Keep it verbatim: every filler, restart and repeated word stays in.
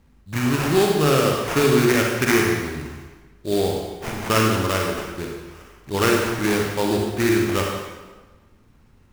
Безусловно, целый ряд требований о социальном равенстве, о равенстве полов перед законом